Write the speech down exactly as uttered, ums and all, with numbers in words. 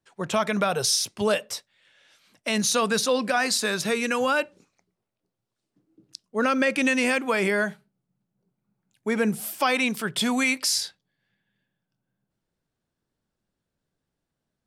We're talking about a split. And so this old guy says, hey, you know what? We're not making any headway here. We've been fighting for two weeks.